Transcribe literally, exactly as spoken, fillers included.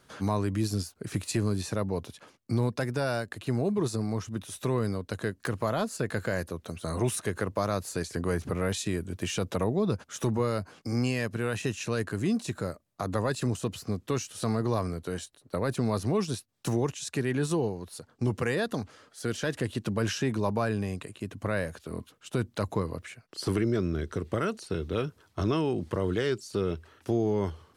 малый бизнес эффективно здесь работать. Но тогда каким образом может быть устроена вот такая корпорация какая-то, вот, там, русская корпорация, если говорить про Россию две тысячи шестьдесят второго года, чтобы не превращать человека в винтика, а давать ему, собственно, то, что самое главное, то есть давать ему возможность творчески реализовываться, но при этом совершать какие-то большие глобальные какие-то проекты. Вот. Что это такое вообще? Современная корпорация, да, она управляется по